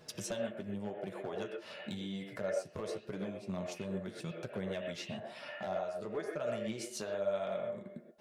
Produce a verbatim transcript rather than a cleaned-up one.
специально под него приходят и как раз просят придумать нам что-нибудь вот такое необычное. А с другой стороны, есть